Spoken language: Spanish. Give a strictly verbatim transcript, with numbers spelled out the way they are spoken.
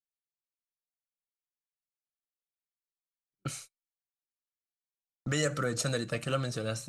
Ve, y aprovechando ahorita que lo mencionaste.